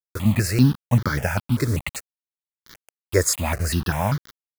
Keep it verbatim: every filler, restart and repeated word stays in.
gesehen und beide hatten genickt. Jetzt lagen sie da